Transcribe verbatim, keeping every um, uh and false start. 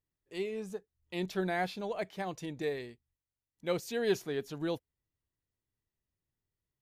is International Accounting Day. No, seriously, it's a real